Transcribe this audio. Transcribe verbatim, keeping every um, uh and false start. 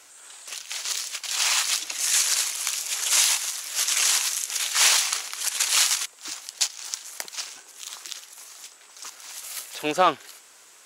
정상